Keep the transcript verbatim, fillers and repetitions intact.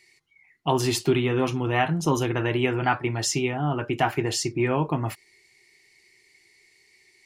Als historiadors moderns els agradaria donar primacia a l'epitafi d'Escipió com a